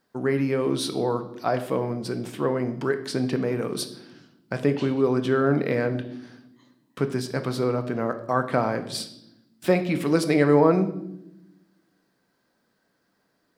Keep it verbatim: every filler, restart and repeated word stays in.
radios or iPhones and throwing bricks and tomatoes. I think we will adjourn and put this episode up in our archives. Thank you for listening, everyone.